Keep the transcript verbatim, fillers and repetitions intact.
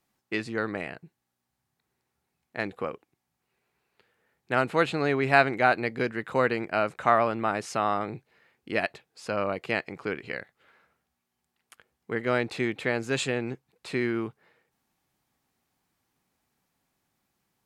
is your man. End quote. Now, unfortunately, we haven't gotten a good recording of Carl and my song yet, so I can't include it here. We're going to transition to